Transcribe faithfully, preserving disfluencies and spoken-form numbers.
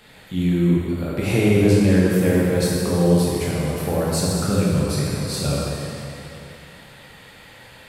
you uh, behave as a narrative therapist, the goals that you're trying to look for, and some including both examples. So